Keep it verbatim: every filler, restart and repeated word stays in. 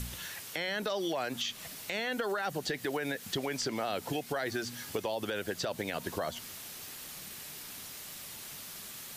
and a lunch and a raffle ticket to win to win some uh, cool prizes with all the benefits helping out the Crossroads.